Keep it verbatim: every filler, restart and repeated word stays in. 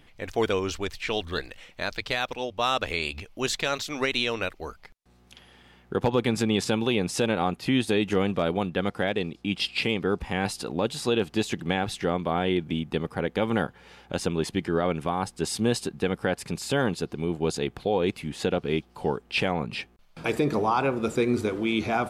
and for those with children. At the Capitol, Bob Haig, Wisconsin Radio Network. Republicans in the Assembly and Senate on Tuesday, joined by one Democrat in each chamber, passed legislative district maps drawn by the Democratic governor. Assembly Speaker Robin Vos dismissed Democrats' concerns that the move was a ploy to set up a court challenge. I think a lot of the things that we have